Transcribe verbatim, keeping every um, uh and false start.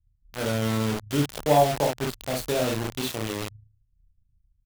Euh, deux, trois encore petits transferts évoqués sur les,